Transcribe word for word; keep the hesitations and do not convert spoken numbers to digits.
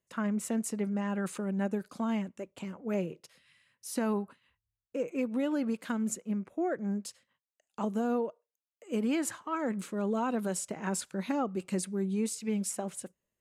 time-sensitive matter for another client that can't wait. So it, it really becomes important, although it is hard for a lot of us to ask for help because we're used to being self